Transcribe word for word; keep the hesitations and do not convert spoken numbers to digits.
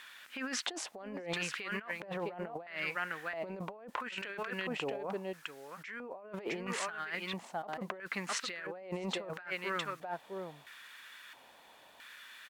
He was just wondering just if he had not better run away, run away when the boy pushed, the open, boy a pushed open a door, drew Oliver drew inside, Oliver inside, up a broken up stairway, and into a back, and into a back room.